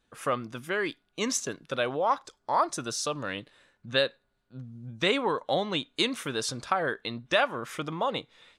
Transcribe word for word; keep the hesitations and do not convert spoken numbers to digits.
from the very instant that I walked onto the submarine that they were only in for this entire endeavor for the money.